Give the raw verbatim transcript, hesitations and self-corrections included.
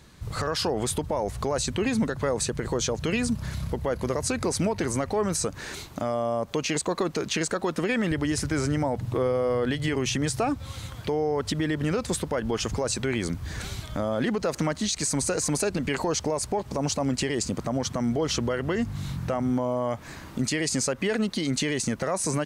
хорошо выступал в классе туризма, как правило, все приходят сейчас в туризм, покупают квадроцикл, смотрят, знакомятся, то через какое-то, через какое-то время, либо если ты занимал э, лидирующие места, то тебе либо не дают выступать больше в классе туризм, э, либо ты автоматически самостоятельно переходишь в класс спорт, потому что там интереснее, потому что там больше борьбы, там э, интереснее соперники, интереснее трасса.